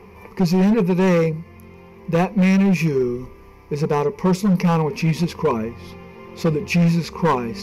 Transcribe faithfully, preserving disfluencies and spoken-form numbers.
Because at the end of the day, that man is you is about a personal encounter with Jesus Christ, so that Jesus Christ